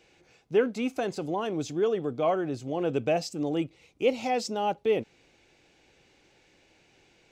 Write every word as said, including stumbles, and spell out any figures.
Their defensive line was really regarded as one of the best in the league. It has not been.